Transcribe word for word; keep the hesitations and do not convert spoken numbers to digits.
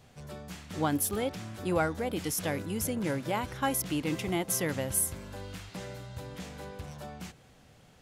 Once lit, you are ready to start using your Yak high-speed internet service.